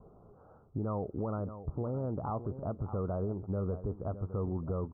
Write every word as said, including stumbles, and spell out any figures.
You know, when I planned out this episode, I didn't know that this episode would go